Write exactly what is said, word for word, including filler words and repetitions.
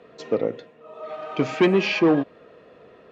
Spirit to finish your